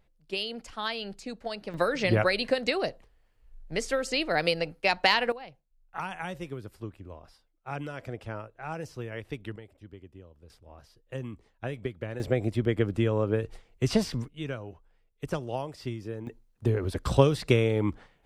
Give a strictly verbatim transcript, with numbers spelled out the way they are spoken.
game-tying two-point conversion, yep. Brady couldn't do it. Missed the receiver. I mean, they got batted away. I, I think it was a fluky loss. I'm not going to count. Honestly, I think you're making too big a deal of this loss. And I think Big Ben is making too big of a deal of it. It's just, you know, it's a long season. There was a close game.